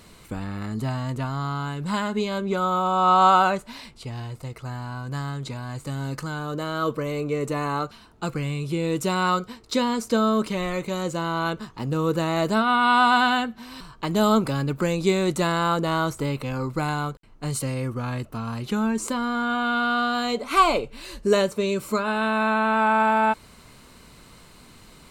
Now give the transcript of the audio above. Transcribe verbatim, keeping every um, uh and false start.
Friends and I'm happy I'm yours. Just a clown, I'm just a clown. I'll bring you down, I'll bring you down. Just don't care cause I'm, I know that I'm, I know I'm gonna bring you down. I'll stick around and stay right by your side. Hey, let's be friends.